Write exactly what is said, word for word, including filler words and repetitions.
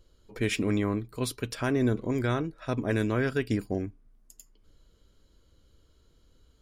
Europäischen Union, Großbritannien und Ungarn haben eine neue Regierung.